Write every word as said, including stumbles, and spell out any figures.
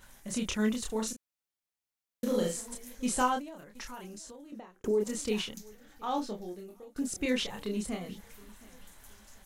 As he turned his horses to the list, he saw the other trotting slowly back towards his station, also holding a broken spear shaft in his hand.